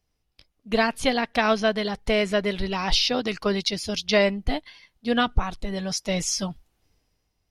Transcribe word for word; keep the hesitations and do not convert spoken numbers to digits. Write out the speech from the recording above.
Grazie alla causa dell'attesa del rilascio del codice sorgente di una parte dello stesso.